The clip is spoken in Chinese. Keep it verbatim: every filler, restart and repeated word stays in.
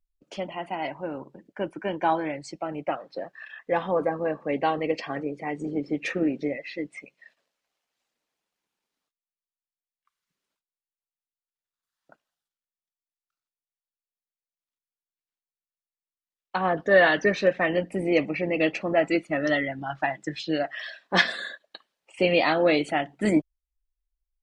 天塌下来也会有个子更高的人去帮你挡着，然后我再会回到那个场景下继续去处理这件事情。啊，对啊，就是反正自己也不是那个冲在最前面的人嘛，反正就是啊，心里安慰一下自己。